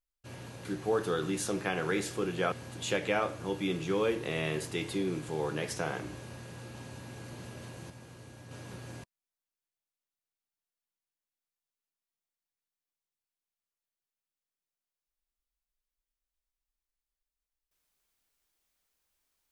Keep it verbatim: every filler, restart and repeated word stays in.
report, or at least some kind of race footage out to check out. Hope you enjoyed, and stay tuned for next time.